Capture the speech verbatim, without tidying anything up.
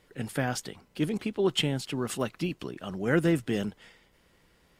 and fasting, giving people a chance to reflect deeply on where they've been